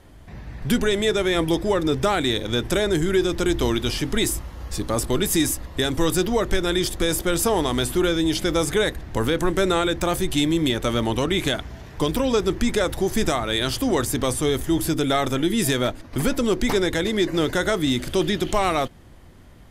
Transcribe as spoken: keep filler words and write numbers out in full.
Dy prej mjeteve janë blokuar në dalje dhe tre në hyrje të territorit të Shqipërisë. Sipas policisë, janë proceduar penalisht pesë persona, mes tyre edhe një shtetas grek, për veprën penale trafikimi mjeteve motorike. Kontrollet në pikat kufitare janë shtuar si pasojë e fluksit të lartë të lëvizjeve, vetëm në pikën e kalimit në Kakavik këto ditë para